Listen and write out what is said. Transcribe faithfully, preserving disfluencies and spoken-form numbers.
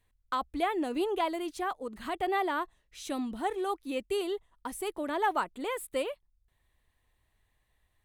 आपल्या नवीन गॅलरीच्या उद्घाटनाला शंभर लोक येतील असे कोणाला वाटले असते?